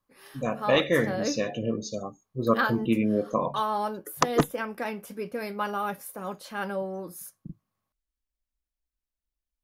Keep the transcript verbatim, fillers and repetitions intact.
That Part baker, he two. said to himself, without And completing the thought. on Thursday, I'm going to be doing my lifestyle channels